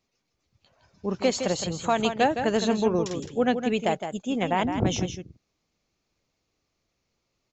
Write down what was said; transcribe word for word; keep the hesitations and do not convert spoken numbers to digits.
Orquestra simfònica que desenvolupi una activitat itinerant majorment.